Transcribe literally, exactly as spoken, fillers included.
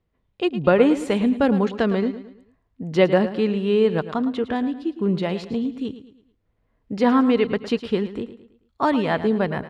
ایک بڑے صحن پر مشتمل جگہ کے لیے رقم جٹانے کی گنجائش نہیں تھی جہاں میرے بچے کھیلتے اور یادیں بناتے۔